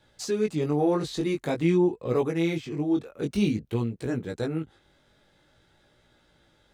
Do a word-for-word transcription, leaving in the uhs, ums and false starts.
سۭتۍ یِنہٕ وول سری کدیورو گنیش روٗد أتی دۄن ترٛٮ۪ن رٮ۪تن